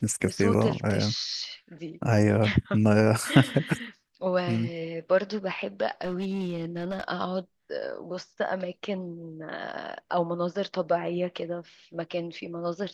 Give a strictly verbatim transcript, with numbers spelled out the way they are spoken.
نسكافيه صوت بقى، ايوه. التش دي. ايوه ما- مم. وبرضو بحب قوي ان انا اقعد وسط اماكن، آه، او مناظر طبيعية كده، في مكان فيه مناظر